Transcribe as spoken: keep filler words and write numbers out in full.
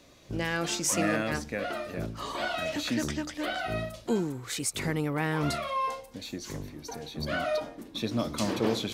Now she's seen now them now. Get, yeah. look, she's, look, look, look. Ooh, she's turning around. She's confused here. She's not. She's not comfortable. So she's